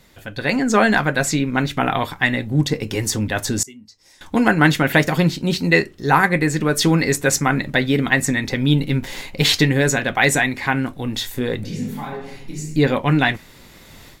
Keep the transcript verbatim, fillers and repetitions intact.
verdrängen sollen, aber dass sie manchmal auch eine gute Ergänzung dazu sind. Und man manchmal vielleicht auch nicht in der Lage der Situation ist, dass man bei jedem einzelnen Termin im echten Hörsaal dabei sein kann und für diesen Fall ist Ihre Online-